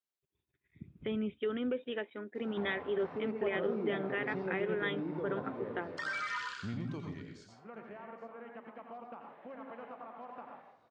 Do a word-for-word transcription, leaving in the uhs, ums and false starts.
Se inició una investigación criminal y dos empleados de Angara Airlines fueron acusados. Minuto diez.